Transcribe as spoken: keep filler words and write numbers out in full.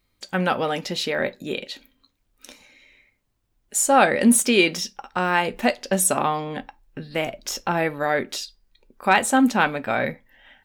I'm not willing to share it yet. So instead, I picked a song that I wrote quite some time ago,